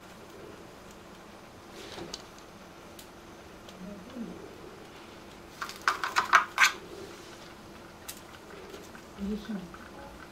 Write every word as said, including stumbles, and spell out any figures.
Решим.